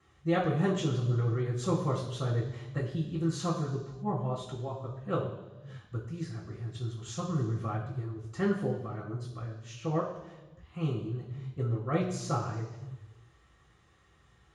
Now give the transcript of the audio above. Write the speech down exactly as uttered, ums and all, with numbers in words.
The apprehensions of the notary had so far subsided that he even suffered the poor horse to walk uphill. But these apprehensions were suddenly revived again with tenfold violence by a sharp pain in the right side,